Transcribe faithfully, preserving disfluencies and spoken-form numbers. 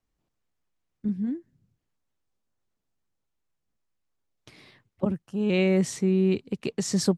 Ujú. Porque sí, es que se,